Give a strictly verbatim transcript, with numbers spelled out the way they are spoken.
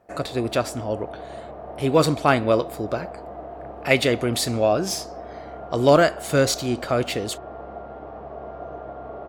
got to do with Justin Holbrook. He wasn't playing well at fullback. A J Brimson was. A lot of first-year coaches